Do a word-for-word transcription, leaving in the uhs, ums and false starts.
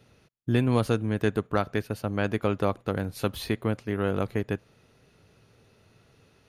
Lin was admitted to practice as a medical doctor and subsequently relocated.